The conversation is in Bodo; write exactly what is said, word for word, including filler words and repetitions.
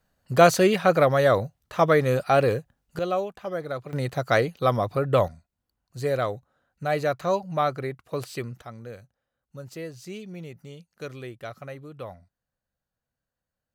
गासै हाग्रामायाव थाबायनो आरो गोलाव थाबायग्राफोरनि थाखाय लामाफोर दं, जेराव नायजाथाव मार्गारेट फल्ससिम थांनो मोनसे जि मिनिटनि गोरलै गाखोनायबो दं।